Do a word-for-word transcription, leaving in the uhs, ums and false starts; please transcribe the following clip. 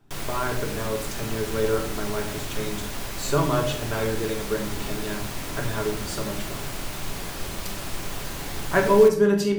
Five, but now it's ten years later and my life has changed so much, and now you're getting a brand new Kenya. I'm having so much fun. I've always been a team